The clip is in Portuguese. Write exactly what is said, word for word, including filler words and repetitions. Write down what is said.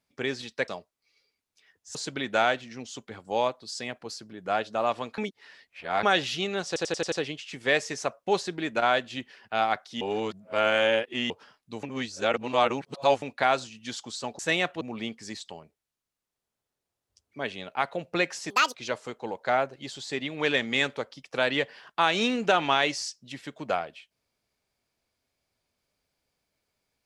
empresas de tecnologia. Possibilidade de um supervoto, sem a possibilidade da alavanca. Já imagina se, se, se a gente tivesse essa possibilidade uh, aqui uh, e do Luiz Zero Bonaru, salvo um caso de discussão sem a como Links e Stone. Imagina, a complexidade que já foi colocada, isso seria um elemento aqui que traria ainda mais dificuldade.